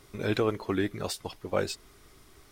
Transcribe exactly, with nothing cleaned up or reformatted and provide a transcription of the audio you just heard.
älteren Kollegen erst noch beweisen.